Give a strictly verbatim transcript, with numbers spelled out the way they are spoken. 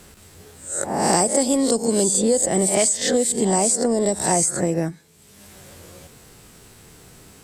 Weiterhin dokumentiert eine Festschrift die Leistungen der Preisträger.